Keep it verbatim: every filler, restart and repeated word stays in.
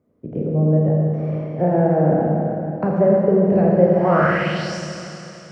Știi cum vom vedea. Uh, avem într-adevăr